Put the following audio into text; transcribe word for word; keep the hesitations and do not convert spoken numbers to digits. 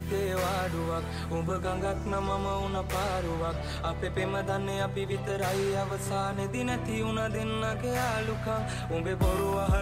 වාඩුවක් උඹ ගඟක් නම් මම උන පාරුවක් අපේ පෙම දන්නේ අපි විතරයි අවසානේදී නැති උන දෙන්නගේ ආලුකම් උඹේ බොරුව